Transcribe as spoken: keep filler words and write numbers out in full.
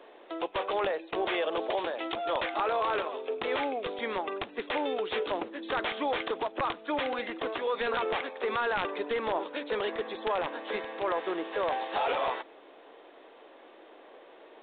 Faut pas qu'on laisse mourir nos promesses, non. Alors, alors, et où tu manques? C'est fou, j'y pense. Chaque jour, je te vois partout. Ils disent que tu reviendras pas, que t'es malade, que t'es mort. J'aimerais que tu sois là, juste pour leur donner tort. Alors